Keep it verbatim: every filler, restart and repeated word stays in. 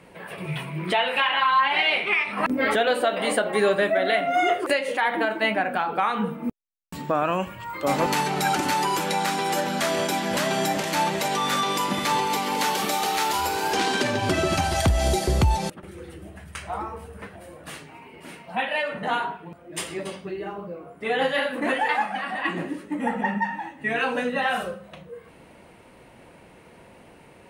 चल कर रहा है। चलो सब्जी सब्जी धोते पहले से स्टार्ट करते हैं घर का काम। बारो ये तो खुल जाओ तेरा से खुल जाओ तेरा खुल जाओ।